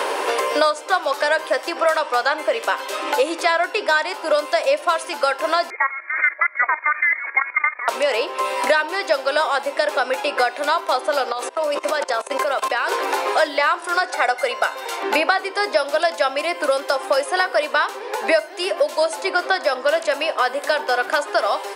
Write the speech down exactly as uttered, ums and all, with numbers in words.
नष्ट मकार क्षतिपूरण प्रदान करिबा एही चारोटी गाँव में तुरंत एफआरसी गठन ग्राम्य जंगल अधिकार कमिटी गठन फसल नष्ट होइथिबा चाषींकर बैंक और लैंप ऋण छाड़ करिबा विवादित जंगल जमी रे तुरंत फैसला करिबा व्यक्ति और गोष्ठीगत जंगल जमी अधिकार दरखास्तर